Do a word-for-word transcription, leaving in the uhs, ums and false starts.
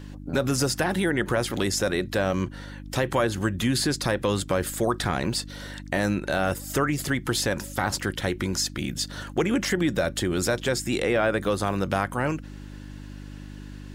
Now, there's a stat here in your press release that it um, Typewise reduces typos by four times and uh, thirty-three percent faster typing speeds. What do you attribute that to? Is that just the A I that goes on in the background?